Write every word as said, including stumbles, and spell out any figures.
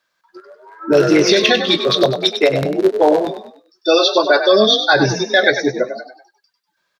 Los dieciocho equipos compiten en un grupo único, todos contra todos a visita recíproca.